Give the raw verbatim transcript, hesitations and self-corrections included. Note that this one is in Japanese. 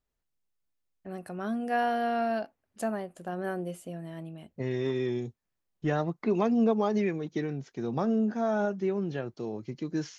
なんか漫画じゃないとダメなんですよね、アニメ。ええ、いや、僕、漫画もアニメもいけるんですけど、漫画で読んじゃうと、結局、